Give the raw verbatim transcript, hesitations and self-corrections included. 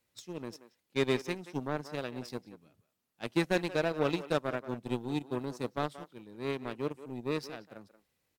que deseen sumarse a la iniciativa. Aquí está Nicaragua lista para contribuir con ese paso que le dé mayor fluidez al transporte